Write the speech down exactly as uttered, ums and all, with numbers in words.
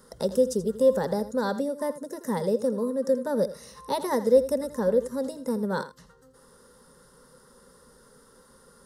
ඇගේ ජීවිතයේ වඩාත්ම අභියෝගාත්මක කාලයට මුහුණ දුන් බව ඇයට ආදරය කරන කවුරුත් හොඳින් දන්නවා.